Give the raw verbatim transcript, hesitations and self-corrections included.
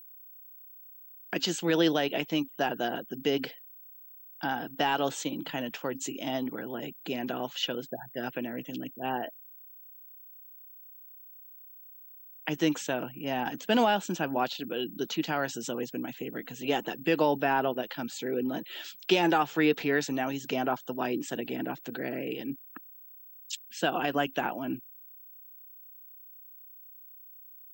I just really like, I think that the, the big uh, battle scene kind of towards the end where like Gandalf shows back up and everything like that. I think so. Yeah. It's been a while since I've watched it, but The Two Towers has always been my favorite because, yeah, that big old battle that comes through and then Gandalf reappears and now he's Gandalf the White instead of Gandalf the Gray. And so I like that one.